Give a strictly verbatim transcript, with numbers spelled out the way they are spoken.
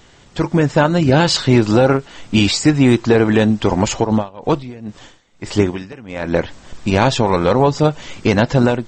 Türkmenistanyň ýaş hyzlar, işsiz ýigitler bilen durmuş gurmagy o diýen isleg bildirmeýärler. Ýaş olanlar bolsa, enatalar